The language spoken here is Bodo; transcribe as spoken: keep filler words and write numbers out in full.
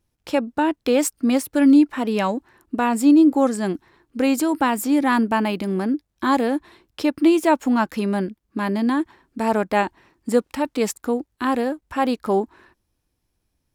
खेबबा टेस्ट मेचफोरनि फारिआव बाजिनि गरजों ब्रैजौ बाजि रान बानायदोंमोन आरो खेबनै जाफुङाखैमोन मानोना भारतआ जोबथा टेस्टखौ आरो फारिखौ